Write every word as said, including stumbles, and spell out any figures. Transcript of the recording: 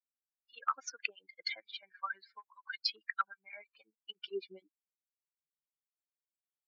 He also gained attention for his vocal critique of American engagement.